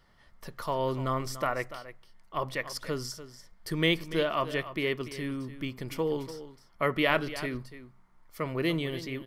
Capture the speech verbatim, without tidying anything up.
to call non-static objects, because to make the object be able to be controlled or be added to from within Unity,